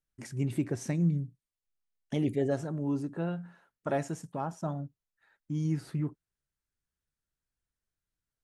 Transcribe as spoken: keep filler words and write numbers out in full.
que significa Sem Mim. Ele fez essa música para essa situação. Isso, e o